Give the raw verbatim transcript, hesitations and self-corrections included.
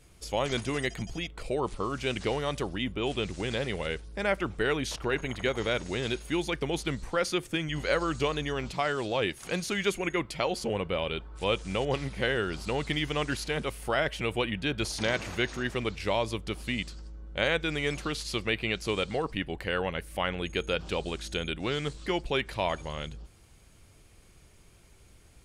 satisfying than doing a complete core purge and going on to rebuild and win anyway. And after barely scraping together that win, it feels like the most impressive thing you've ever done in your entire life, and so you just want to go tell someone about it. But no one cares. No one can even understand a fraction of what you did to snatch victory from the jaws of defeat. And in the interests of making it so that more people care when I finally get that double extended win, go play Cogmind.